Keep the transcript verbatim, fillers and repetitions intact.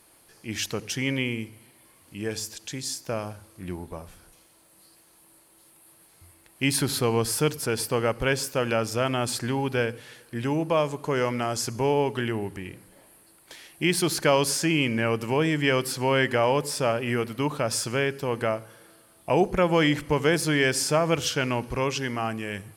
i što čini jest čista ljubav. Isusovo srce stoga predstavlja za nas ljude ljubav kojom nas Bog ljubi. Isus kao sin neodvojiv je od svojega Oca i od Duha Svetoga, a upravo ih povezuje savršeno prožimanje